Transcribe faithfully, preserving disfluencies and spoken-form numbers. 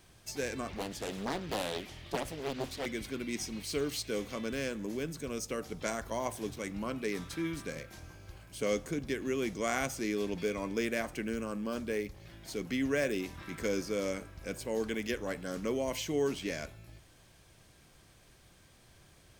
not Wednesday, Monday, definitely looks like it's going to be some surf still coming in. The wind's going to start to back off, looks like Monday and Tuesday. So it could get really glassy a little bit on late afternoon on Monday. So be ready, because uh, that's all we're going to get right now. No offshores yet.